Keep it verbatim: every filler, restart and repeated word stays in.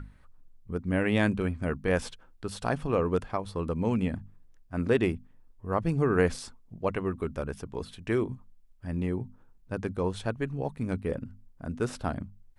with Marianne doing her best to stifle her with household ammonia, and Liddy rubbing her wrists, whatever good that is supposed to do. I knew that the ghost had been walking again, and this time